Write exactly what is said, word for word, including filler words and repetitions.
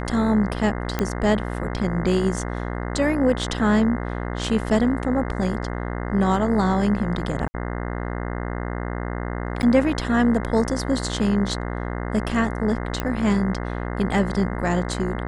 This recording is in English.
Tom kept his bed for ten days, during which time she fed him from a plate, not allowing him to get up. And every time the poultice was changed, the cat licked her hand in evident gratitude.